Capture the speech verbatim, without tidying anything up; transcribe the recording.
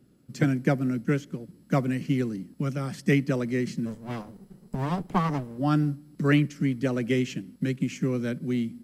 Lieutenant Governor Driscoll, Governor Healy, with our state delegation as well. We're all part of one Braintree delegation, making sure that we